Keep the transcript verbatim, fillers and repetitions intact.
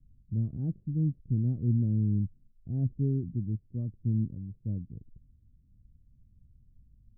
Now, accidents cannot remain after the destruction of the subject.